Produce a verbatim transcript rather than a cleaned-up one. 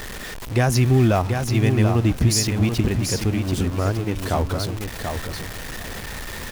Ghazi Mullah divenne uno dei più seguiti predicatori musulmani nel Caucaso.